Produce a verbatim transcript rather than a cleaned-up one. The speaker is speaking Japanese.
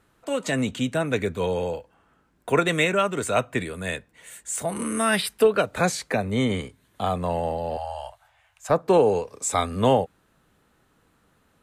父ちゃんに聞いたんだけど、これでメールアドレス合ってるよね。そんな人が確かに、あのー、佐藤さんの